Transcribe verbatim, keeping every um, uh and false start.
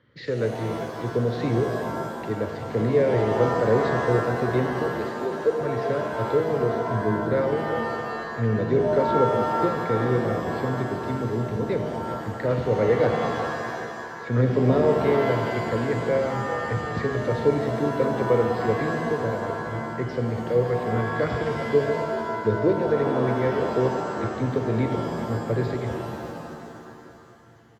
A la que he conocido, que la Fiscalía de Valparaíso, después de tanto tiempo, decidió formalizar a todos los involucrados en el mayor caso de la corrupción que ha habido en la región de Coquimbo en el último tiempo, el caso Arrayacán. Se nos ha informado que la Fiscalía está haciendo esta solicitud tanto para el Pinto, para el ex administrador regional Cáceres, como los dueños del inmobiliario por distintos delitos. Nos parece que